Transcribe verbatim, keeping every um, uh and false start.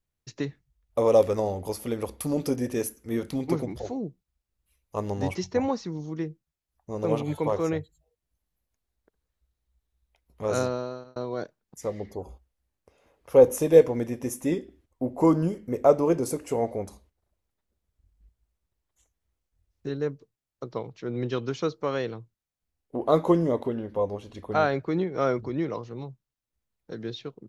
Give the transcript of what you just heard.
Détester. Ah voilà, bah non, grosse flemme, genre tout le monde te déteste, mais tout le monde te Moi, je m'en comprend. fous. Ah non, non, je peux pas. Détestez-moi si vous voulez, Non, non, tant moi que vous me j'arrive pas avec ça. comprenez. Vas-y, Euh, ouais. c'est à mon tour. Faut être célèbre mais détesté, ou connu mais adoré de ceux que tu rencontres. Célèbre. Attends, tu vas me dire deux choses pareilles là. Ou inconnu, inconnu, pardon, j'ai dit connu. Ah, inconnu? Ah, inconnu, largement. Eh bien sûr.